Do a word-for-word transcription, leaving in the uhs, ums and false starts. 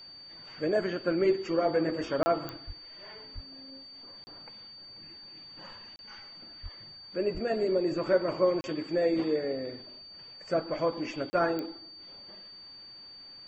ונפש התלמיד קשורה בנפש הרב, ונדמה לי, אם אני זוכר נכון, שלפני uh, קצת פחות משנתיים